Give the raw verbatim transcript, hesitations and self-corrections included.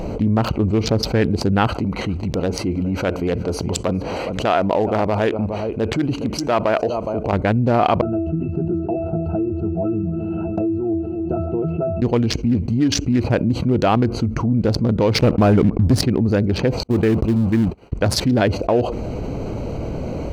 die Macht- und Wirtschaftsverhältnisse nach dem Krieg, die bereits hier geliefert werden. Das muss man klar im Auge behalten. Natürlich gibt es dabei auch Propaganda, aber natürlich sind es auch verteilte Rollen. Also, dass Deutschland die Rolle spielt, die es spielt, hat nicht nur damit zu tun, dass man Deutschland mal ein bisschen um sein Geschäftsmodell bringen will, das vielleicht auch.